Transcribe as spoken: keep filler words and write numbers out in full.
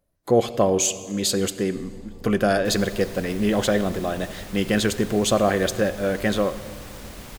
kohtaus, missä justi tuli tämä esimerkki, että niin, niin onko se englantilainen, niin Kenzo justi puhuu Sarahille, ja sitten Kenzo